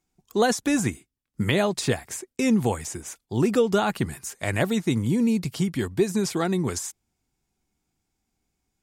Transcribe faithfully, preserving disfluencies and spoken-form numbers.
less busy. Mail checks, invoices, legal documents, and everything you need to keep your business running with